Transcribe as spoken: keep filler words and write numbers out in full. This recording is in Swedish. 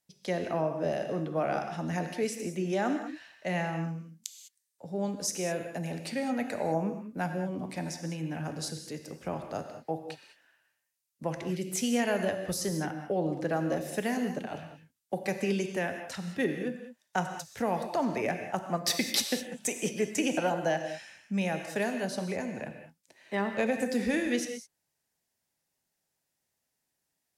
artikel av eh, underbara Hanna Hellqvist i D N. Eh, hon skrev en hel krönika om när hon och hennes väninnor hade suttit och pratat och varit irriterade på sina åldrande föräldrar. Och att det är lite tabu att prata om det. Att man tycker att det är irriterande med föräldrar som blir äldre. Ja. Jag vet inte hur vi...